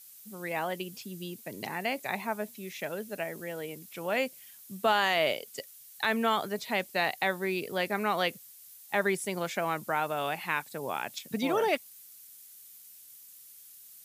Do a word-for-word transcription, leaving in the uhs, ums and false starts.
a reality T V fanatic. I have a few shows that I really enjoy, but I'm not the type that every, like, I'm not like every single show on Bravo I have to watch. But you or, know what I...